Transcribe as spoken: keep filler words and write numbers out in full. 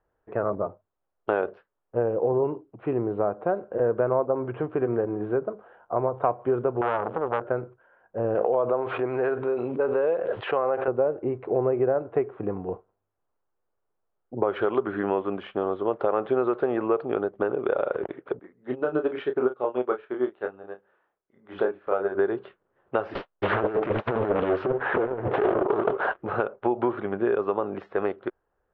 adam. Evet. Ee, onun filmi zaten. Ee, ben o adamın bütün filmlerini izledim. Ama Top birde bu vardı. Zaten e, o adamın filmlerinde de şu ana kadar ilk ona giren tek film bu. Başarılı bir film olduğunu düşünüyorum o zaman. Tarantino zaten yılların yönetmeni ve tabii gündemde de bir şekilde kalmayı başarıyor kendini güzel ifade ederek. Nasıl bu, bu filmi de o zaman listeme ekliyorum.